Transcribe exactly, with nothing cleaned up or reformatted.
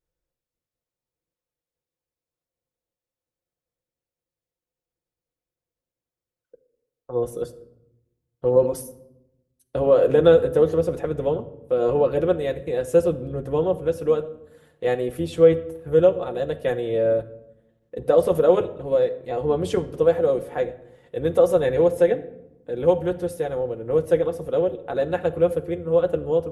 خلاص قشطة. هو بص، هو اللي انا انت قلت مثلا بتحب الدراما، فهو غالبا يعني اساسه انه دراما في نفس الوقت، يعني في شويه ثريلر على انك يعني آه، انت اصلا في الاول هو يعني هو مشوا بطريقه حلوه قوي في حاجه، ان انت اصلا يعني هو اتسجن، اللي هو بلوت تويست يعني عموما، ان هو اتسجن اصلا في الاول على ان احنا كلنا فاكرين ان هو قتل مراته